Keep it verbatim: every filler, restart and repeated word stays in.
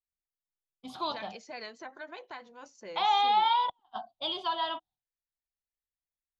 Escuta. Já querendo se aproveitar de você. É, sim. Eles olharam